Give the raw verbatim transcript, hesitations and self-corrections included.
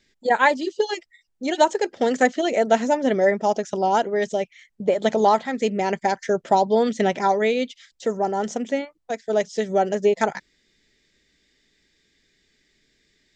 Yeah, I do feel like, you know, that's a good point because I feel like it- that happens in American politics a lot, where it's like they like a lot of times they manufacture problems and like outrage to run on something, like for like to run, like they kind of